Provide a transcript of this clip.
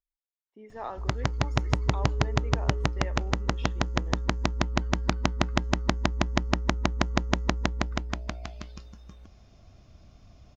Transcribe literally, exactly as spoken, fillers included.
Dieser Algorithmus ist aufwendiger als der oben beschriebene.